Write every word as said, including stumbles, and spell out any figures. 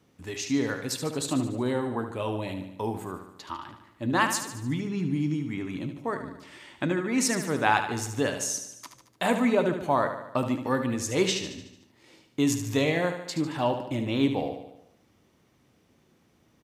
this year is focused on where we're going over time. And that's really, really, really important. And the reason for that is this. Every other part of the organization is there to help enable